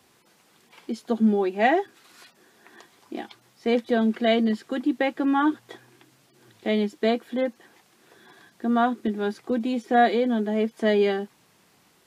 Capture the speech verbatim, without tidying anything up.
Is toch mooi, hè? Ja, ze heeft hier een kleine Goodie-Bag gemacht. Kleines Backflip gemacht mit was Goodies da in. Und da heeft zij uh,